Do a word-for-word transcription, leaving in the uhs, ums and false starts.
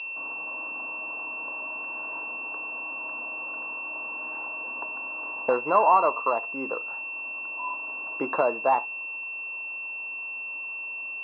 There's no autocorrect either, because that